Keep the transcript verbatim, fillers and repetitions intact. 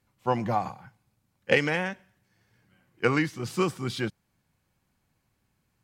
from God. Amen? At least the sisters should.